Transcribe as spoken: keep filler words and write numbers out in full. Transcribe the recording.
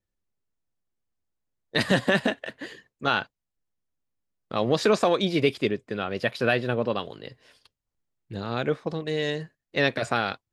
まあ、まあ、面白さを維持できてるっていうのはめちゃくちゃ大事なことだもんね。なるほどね。え、なんかさ、